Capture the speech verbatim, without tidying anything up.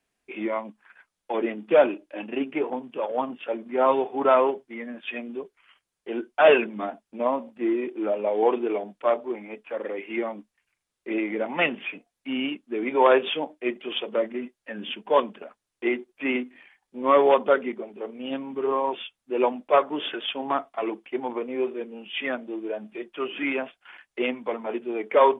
región oriental. Enrique junto a Juan Salgado Jurado vienen siendo el alma, ¿no?, de la labor de la UNPACO en esta región eh, granmense, y debido a eso estos ataques en su contra. Este nuevo ataque contra miembros de la UNPACO se suma a lo que hemos venido denunciando durante estos días en Palmarito de Cauta,